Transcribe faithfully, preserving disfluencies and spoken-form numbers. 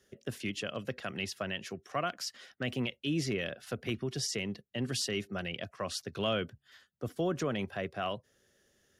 the future of the company's financial products, making it easier for people to send and receive money across the globe. Before joining PayPal,